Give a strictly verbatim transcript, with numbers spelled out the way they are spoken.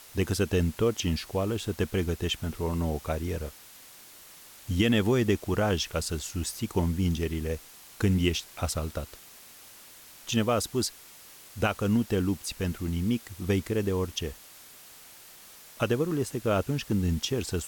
decât să te întorci în școală și să te pregătești pentru o nouă carieră. E nevoie de curaj ca să susții convingerile când ești asaltat. Cineva a spus, dacă nu te lupți pentru nimic, vei crede orice. Adevărul este că atunci când încerci să